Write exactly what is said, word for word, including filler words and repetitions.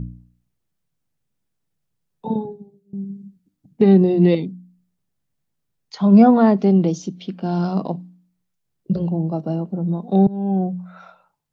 어, 네네네. 정형화된 레시피가 없는 건가 봐요, 그러면. 어.